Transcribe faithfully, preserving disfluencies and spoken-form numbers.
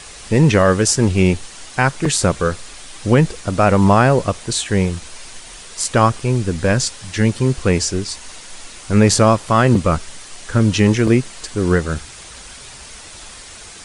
Then Jarvis and he, after supper, went about a mile up the stream, stalking the best drinking places, and they saw a fine buck come gingerly to the river.